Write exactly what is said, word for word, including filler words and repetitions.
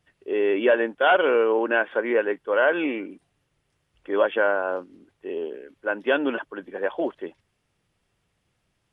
eh, y alentar una salida electoral que vaya eh, planteando unas políticas de ajuste.